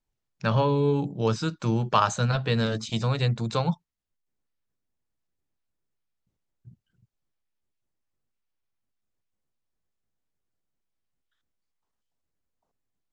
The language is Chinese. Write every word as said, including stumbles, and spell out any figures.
然后我是读巴生那边的其中一间读中哦。